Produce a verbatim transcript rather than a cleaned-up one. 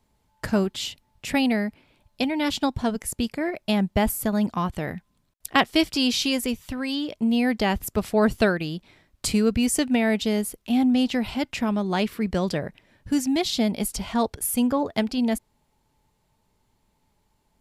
coach, trainer, international public speaker, and best-selling author. At fifty, she is a three near deaths before thirty, two abusive marriages, and major head trauma life rebuilder, whose mission is to help single empty nest